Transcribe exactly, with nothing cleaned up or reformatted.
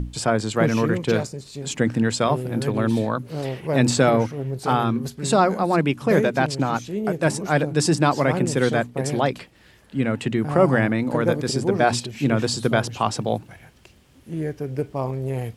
exercises, right, in order to strengthen yourself and to learn more. And so, um, so I, I want to be clear that that's not, uh, that's, I, this is not what I consider that it's like, you know, to do programming, or that this is the best, you know, this is the best possible